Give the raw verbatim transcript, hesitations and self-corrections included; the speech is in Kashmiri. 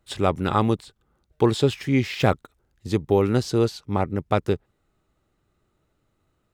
ژھُلانہٕ آمٕژ۔ پُلسَس چھُ یہِ شک زِ بولنَس ٲس مرنہٕ پتہٕ